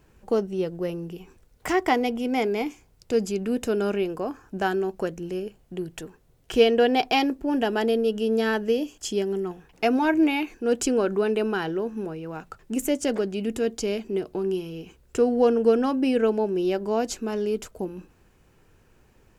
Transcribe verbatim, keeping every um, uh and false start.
kodhi e gweng'gi. Kaka ne ginene, to ji duto noringo, dhano kod le duto. Kendo ne en punda mane nigi nyadhi chieng'no. E morne noting'o duonde malo moywak. Gisechego ji duto te ne ong'eye. To wuon go nobiro momiye goch malit kuom